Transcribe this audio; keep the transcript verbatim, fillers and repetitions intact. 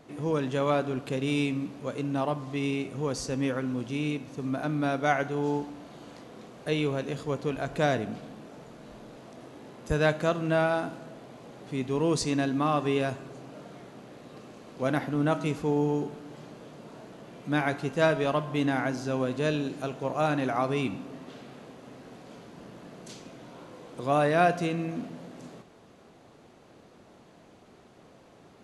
هو الجواد الكريم وإن ربي هو السميع المجيب. ثم أما بعد، أيها الإخوة الأكارم، تذاكرنا في دروسنا الماضية ونحن نقف مع كتاب ربنا عز وجل القرآن العظيم، غايات